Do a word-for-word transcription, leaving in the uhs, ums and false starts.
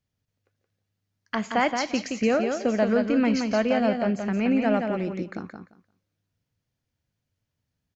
Assaig-ficció sobre l'última història del pensament i de la política.